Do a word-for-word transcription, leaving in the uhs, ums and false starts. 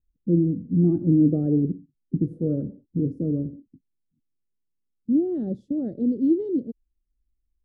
were you not in your body before you were sober? Yeah, sure. And even